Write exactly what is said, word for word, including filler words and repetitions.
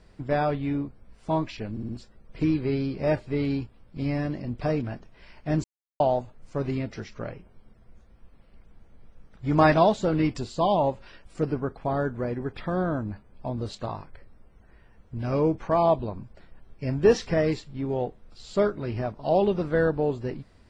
value functions, P V, F V, N, and payment, and solve for the interest rate. You might also need to solve for the required rate of return on the stock. No problem. In this case, you will certainly have all of the variables that